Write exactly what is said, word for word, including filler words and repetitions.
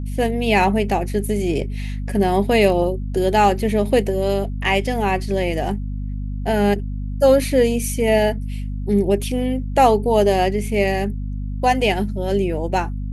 分泌啊，会导致自己可能会有得到，就是会得癌症啊之类的。呃，都是一些嗯我听到过的这些观点和理由吧。